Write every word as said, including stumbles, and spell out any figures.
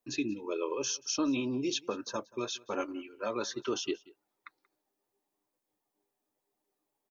Els plans innovadors són indispensables per a millorar la situació.